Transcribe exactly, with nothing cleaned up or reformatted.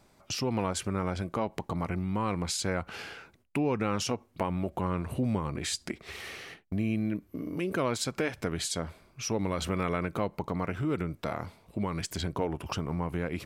suomalais-venäläisen kauppakamarin maailmassa ja tuodaan soppaan mukaan humanisti. Niin minkälaisissa tehtävissä suomalais-venäläinen kauppakamari hyödyntää humanistisen koulutuksen omaavia ihmisiä?